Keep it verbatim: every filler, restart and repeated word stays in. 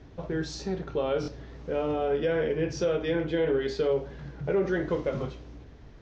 There's Santa Claus. Uh, yeah, and it's uh, the end of January, so I don't drink Coke that much.